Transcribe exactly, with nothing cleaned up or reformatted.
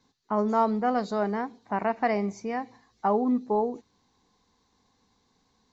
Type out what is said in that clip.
El nom de la zona fa referència a un pou hidràulic.